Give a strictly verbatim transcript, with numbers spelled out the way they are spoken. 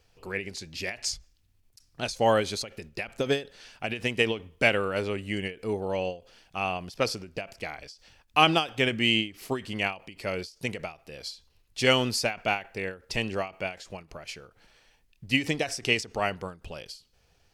great against the Jets. As far as just like the depth of it, I did think they looked better as a unit overall, um, especially the depth guys. I'm not going to be freaking out because think about this. Jones sat back there, ten dropbacks, one pressure. Do you think that's the case if Brian Burns plays?